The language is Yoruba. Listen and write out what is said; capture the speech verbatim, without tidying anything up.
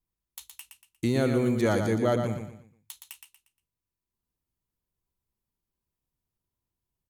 Iyán lóúnjẹ àjẹgbádùn.